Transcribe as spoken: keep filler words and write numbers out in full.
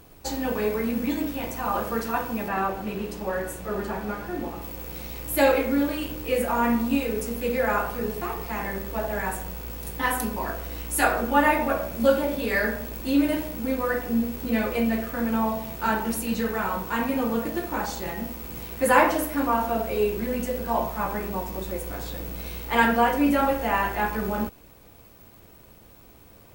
in a way where you really can't tell if we're talking about maybe torts or we're talking about criminal law. So it really is on you to figure out through the fact pattern what they're ask, asking for. So what I what, look at here, even if we were you know, in the criminal um, procedure realm, I'm going to look at the question, because I've just come off of a really difficult property multiple choice question. And I'm glad to be done with that after one